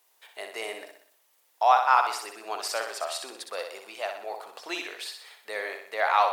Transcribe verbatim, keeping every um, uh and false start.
And then obviously we want to service our students, but if we have more completers, they're they're out